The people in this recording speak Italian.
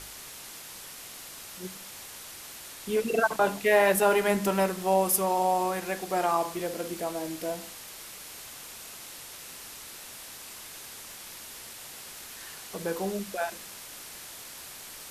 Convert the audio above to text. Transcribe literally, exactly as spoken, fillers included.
Gli verrà qualche esaurimento nervoso irrecuperabile praticamente. Vabbè, comunque.